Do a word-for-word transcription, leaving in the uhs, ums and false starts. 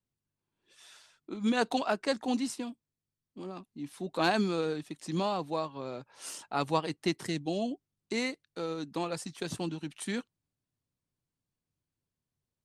Heu, mais à con à quelles conditions? Voilà, il faut quand même, heu, effectivement avoir, heu, avoir été très bon et heu, dans la situation de rupture